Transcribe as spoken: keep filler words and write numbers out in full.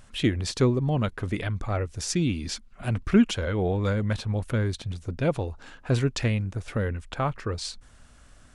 Neptune is still the monarch of the Empire of the Seas, and Pluto, although metamorphosed into the devil, has retained the throne of Tartarus.